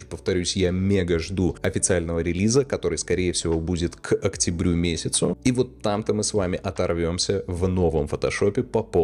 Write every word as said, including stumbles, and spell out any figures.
Повторюсь, я мега жду официального релиза, который, скорее всего, будет к октябрю месяцу. И вот там-то мы с вами оторвемся в новом фотошопе по полной.